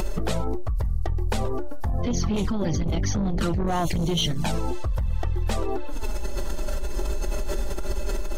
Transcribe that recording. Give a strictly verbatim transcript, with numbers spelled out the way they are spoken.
This vehicle is in excellent overall condition.